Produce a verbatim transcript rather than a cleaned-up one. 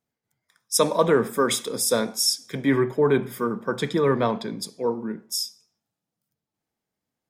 Some other first ascents could be recorded for particular mountains or routes.